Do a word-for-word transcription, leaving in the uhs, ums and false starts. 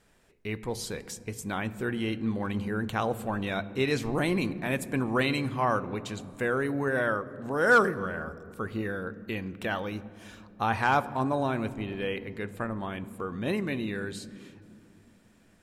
April sixth. It's nine thirty-eight in the morning here in California. It is raining, and it's been raining hard, which is very rare, very rare for here in Cali. I have on the line with me today a good friend of mine for many, many years,